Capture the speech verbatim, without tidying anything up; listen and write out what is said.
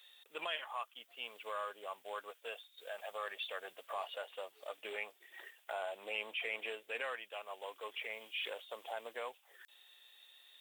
the minor hockey teams were already on board with this and have already started the process of, of doing uh, name changes. They'd already done a logo change uh, some time ago.